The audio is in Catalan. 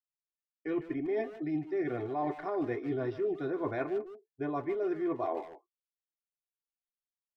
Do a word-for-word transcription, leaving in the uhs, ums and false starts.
El primer l'integren l'alcalde i la junta de govern de la vila de Bilbao.